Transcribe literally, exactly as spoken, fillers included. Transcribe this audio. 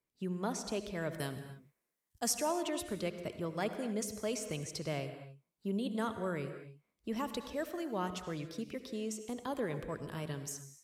You must take care of them. Astrologers predict that you'll likely misplace things today. You need not worry. You have to carefully watch where you keep your keys and other important items.